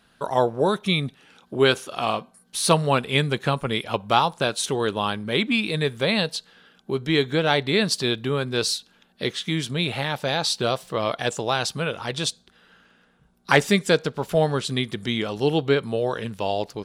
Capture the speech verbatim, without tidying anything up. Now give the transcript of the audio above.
are working with uh, someone in the company about that storyline, maybe in advance would be a good idea instead of doing this, excuse me, half-ass stuff uh, at the last minute. I just, I think that the performers need to be a little bit more involved with